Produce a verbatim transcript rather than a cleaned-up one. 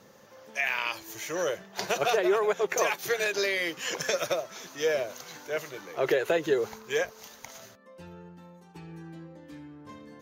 Yeah, for sure. Okay, you're welcome. Definitely. Yeah, definitely. Okay, thank you. Yeah.